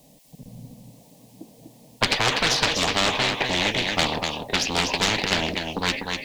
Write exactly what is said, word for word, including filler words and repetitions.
The campus of Mojave Community College is located in Lake